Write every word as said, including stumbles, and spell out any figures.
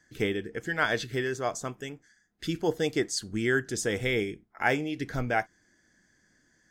educated, if you're not educated about something, people think it's weird to say, hey, I need to come back